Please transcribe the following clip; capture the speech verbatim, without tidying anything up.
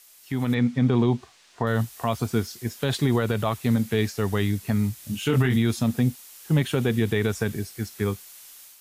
human in, in the loop for processes, especially where they're document-based or where you can and should review something to make sure that your data set is, is built